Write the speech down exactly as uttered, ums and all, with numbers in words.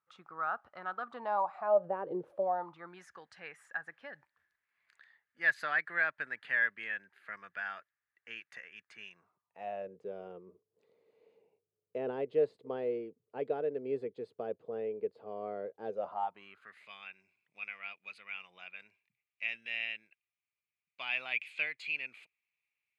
you grew up, and I'd love to know how that informed your musical tastes as a kid. Yeah, so I grew up in the Caribbean from about eight to eighteen, and um, and I just my I got into music just by playing guitar as a hobby for fun when I was around eleven, and then by like thirteen and